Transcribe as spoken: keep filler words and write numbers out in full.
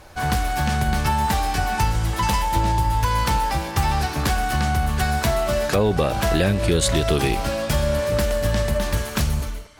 Kalba Lenkijos lietuviai.